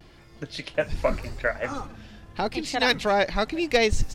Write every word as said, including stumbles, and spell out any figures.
But she can't fucking drive. How can she not drive? How can you guys